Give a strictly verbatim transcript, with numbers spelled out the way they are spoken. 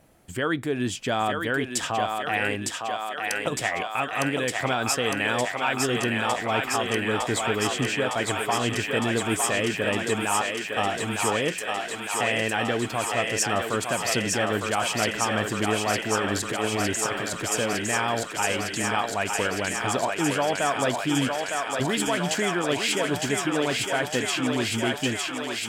Very good at his job, very, very tough, job, and tough. And okay, I'm, I'm going to come out and say it now. I really did not like how they wrote this relationship. I can finally definitively say that I did not uh, enjoy it. And I know we talked about this in our first episode together. Josh and I commented we didn't like where it was going in the second episode. And now I do not like where it went. Because it was all about, like, he... The reason why he treated her like shit was because he didn't like the fact that she was making...